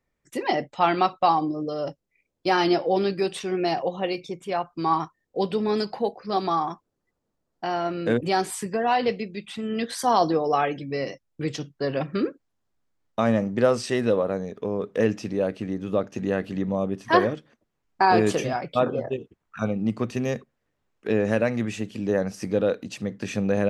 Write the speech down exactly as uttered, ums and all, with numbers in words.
Değil mi? Parmak bağımlılığı. Yani onu götürme, o hareketi yapma, o dumanı koklama. Em, Evet, yani sigarayla bir bütünlük sağlıyorlar gibi vücutları. Hı? aynen biraz şey de var hani o el tiryakiliği, dudak tiryakiliği muhabbeti de Heh, var. E, çünkü eltiryakiliği. sadece hani nikotini e, herhangi bir şekilde yani sigara içmek dışında